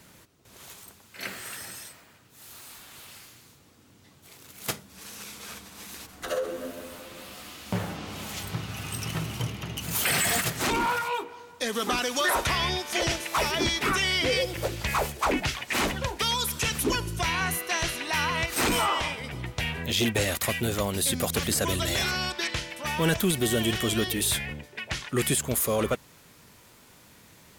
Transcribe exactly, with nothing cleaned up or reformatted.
Everybody was kung fu fighting. Those kids were fast as lightning. Gilbert, trente-neuf ans, ne supporte plus sa belle-mère. On a tous besoin d'une pause Lotus. Lotus Confort, le